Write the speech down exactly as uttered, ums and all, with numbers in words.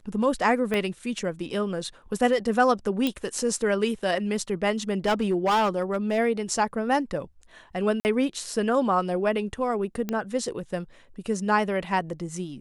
But the most aggravating feature of the illness was that it developed the week that Sister Aletha and Mister Benjamin W. Wilder were married in Sacramento, and when they reached Sonoma on their wedding tour, we could not visit with them because neither had had the disease.